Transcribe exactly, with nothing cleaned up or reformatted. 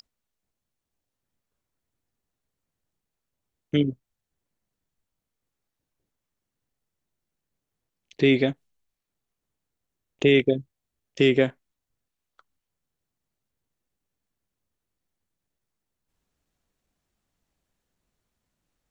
हम्म। ठीक है। ठीक है। ठीक है।